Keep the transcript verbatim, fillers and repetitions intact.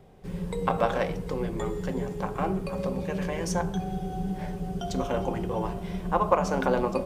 Apakah itu memang kenyataan atau mungkin rekayasa? Coba kalian komen di bawah. Apa perasaan kalian nonton